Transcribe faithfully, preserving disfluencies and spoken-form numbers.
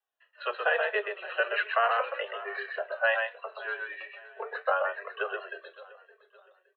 Zurzeit wird die fremde Sprache von Englisch, Latein, Französisch und Spanisch unterrichtet.